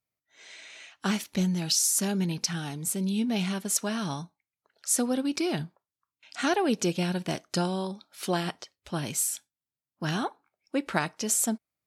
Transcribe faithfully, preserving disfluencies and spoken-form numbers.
I've been there so many times, and you may have as well. So what do we do? How do we dig out of that dull, flat place? Well, we practice some